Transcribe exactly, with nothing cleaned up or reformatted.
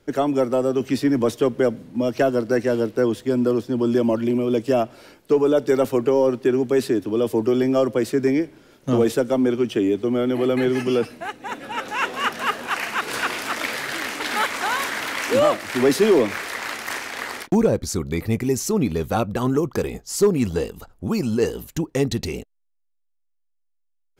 काम करता था तो किसी ने बस स्टॉप पे अब क्या करता है क्या करता है उसके अंदर उसने बोल दिया मॉडलिंग में। बोला क्या? तो बोला तेरा फोटो और तेरे को पैसे। तो बोला फोटो लेंगे और पैसे देंगे। तो हाँ। वैसा काम मेरे को चाहिए। तो मैंने बोला मेरे को बोला हाँ वैसे ही हुआ। पूरा एपिसोड देखने के लिए सोनी लिव ऐप डाउनलोड करें। Soni live, we live to entertain.